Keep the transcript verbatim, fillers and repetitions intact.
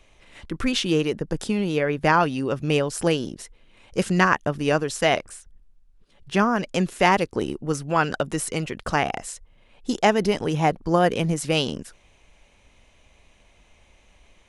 depreciated the pecuniary value of male slaves, if not of the other sex. John emphatically was one of this injured class. He evidently had blood in his veins.